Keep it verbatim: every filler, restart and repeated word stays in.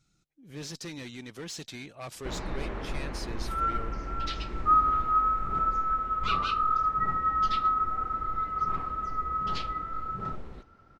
Visiting a university offers great chances for your